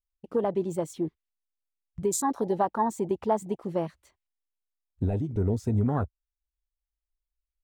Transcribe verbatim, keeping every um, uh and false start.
Écolabellisation. Des centres de vacances et des classes découvertes. La Ligue de l'enseignement a